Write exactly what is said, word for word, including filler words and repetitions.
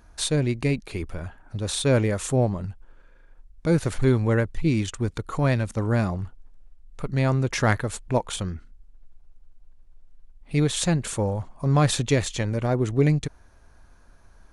surly gatekeeper and a surlier foreman, both of whom were appeased with the coin of the realm, put me on the track of Bloxham. He was sent for on my suggestion that I was willing to